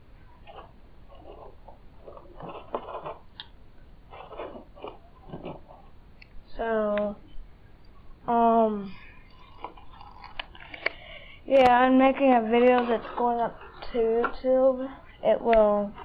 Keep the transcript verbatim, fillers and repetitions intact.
So, um, yeah, I'm making a video that's going up to YouTube. It will